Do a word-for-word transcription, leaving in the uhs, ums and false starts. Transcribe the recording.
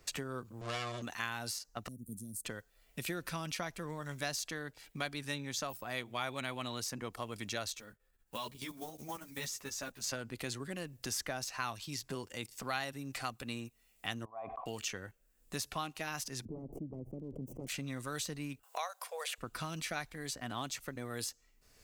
realm as a public adjuster. If you're a contractor or an investor, you might be thinking to yourself, hey, why would I want to listen to a public adjuster? Well, you won't want to miss this episode because we're going to discuss how he's built a thriving company and the right culture. This podcast is brought to you by Federal Construction University, our course for contractors and entrepreneurs.